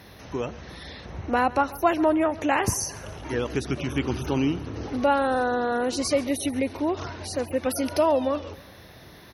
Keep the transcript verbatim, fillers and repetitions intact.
Quoi? Bah parfois je m'ennuie en classe. Et alors qu'est-ce que tu fais quand tu t'ennuies? Ben j'essaye de suivre les cours, ça fait passer le temps au moins.